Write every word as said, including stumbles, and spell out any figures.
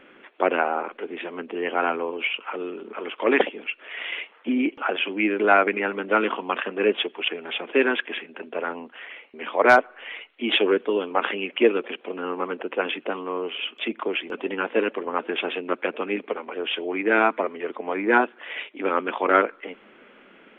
para precisamente llegar a los al, a los colegios. Y al subir la avenida Almendralejo en margen derecho, pues hay unas aceras que se intentarán mejorar, y sobre todo en margen izquierdo, que es por donde normalmente transitan los chicos y no tienen aceras, pues van a hacer esa senda peatonil para mayor seguridad, para mayor comodidad, y van a mejorar en